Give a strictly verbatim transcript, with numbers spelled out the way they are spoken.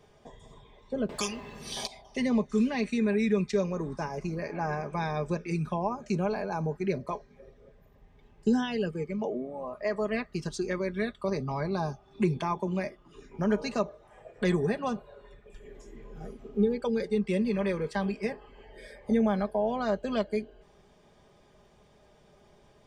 rất là cứng. Thế nhưng mà cứng này khi mà đi đường trường mà đủ tải thì lại là và vượt địa hình khó thì nó lại là một cái điểm cộng. Thứ hai là về cái mẫu Everest thì thật sự Everest có thể nói là đỉnh cao công nghệ. Nó được tích hợp đầy đủ hết luôn. Đấy, những cái công nghệ tiên tiến thì nó đều được trang bị hết. Nhưng mà nó có là tức là cái